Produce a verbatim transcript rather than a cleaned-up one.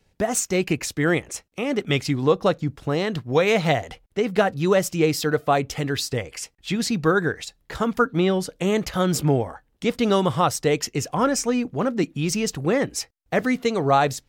best steak experience, and it makes you look like you planned way ahead. They've got U S D A-certified tender steaks, juicy burgers, comfort meals, and tons more. Gifting Omaha Steaks is honestly one of the easiest wins. Everything arrives